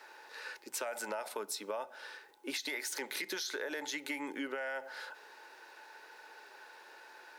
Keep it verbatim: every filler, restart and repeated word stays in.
Die Zahlen sind nachvollziehbar. Ich stehe extrem kritisch L N G gegenüber.